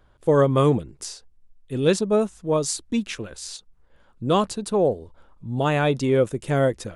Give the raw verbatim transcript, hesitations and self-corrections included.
For a moment, Elizabeth was speechless. Not at all my idea of the character.